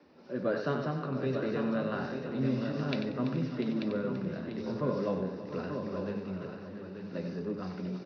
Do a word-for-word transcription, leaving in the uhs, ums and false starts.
But some some companies pay them well lah. I mean, if the companies pay you well, they confirm a lot of plus. You will learn things like like it's a good company.